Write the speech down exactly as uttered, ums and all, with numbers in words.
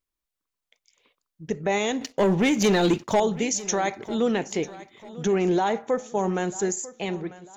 The band originally called this track "Lunatic" during live performances and recordings.